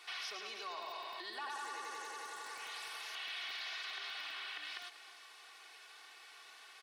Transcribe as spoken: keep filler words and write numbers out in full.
Sonido láser.